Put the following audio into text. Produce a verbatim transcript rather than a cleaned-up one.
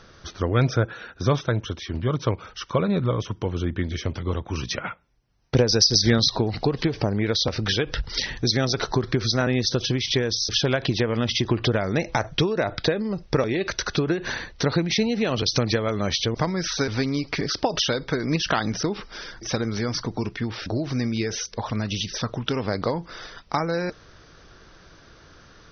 Ostrołęce, zostań przedsiębiorcą, szkolenie dla osób powyżej pięćdziesiątego roku życia. Prezes Związku Kurpiów, pan Mirosław Grzyb. Związek Kurpiów znany jest oczywiście z wszelakiej działalności kulturalnej, a tu raptem projekt, który trochę mi się nie wiąże z tą działalnością. Pomysł wynikł z potrzeb mieszkańców. Celem Związku Kurpiów głównym jest ochrona dziedzictwa kulturowego, ale